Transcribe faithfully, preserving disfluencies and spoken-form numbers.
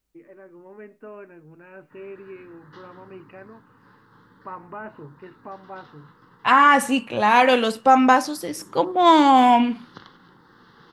En algún momento, en alguna serie o un programa mexicano, pambazo, ¿qué es pambazo? Ah, sí, claro, los pambazos es como,